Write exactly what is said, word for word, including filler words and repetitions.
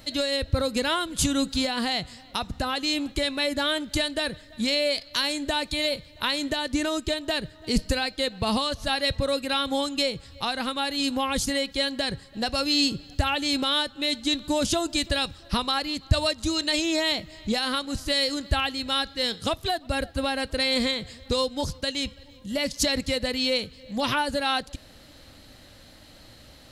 जो ये प्रोग्राम शुरू किया है, अब तालीम के मैदान के अंदर ये आइंदा के आइंदा दिनों के अंदर इस तरह के बहुत सारे प्रोग्राम होंगे और हमारी मुआशरे के अंदर नबवी तालीमात में जिन कोशों की तरफ हमारी तवज्जो नहीं है या हम उससे उन तालीमात गफलत बरत बरत रहे हैं, तो मुख्तलिफ लेक्चर के ज़रिए, मुहाज़रात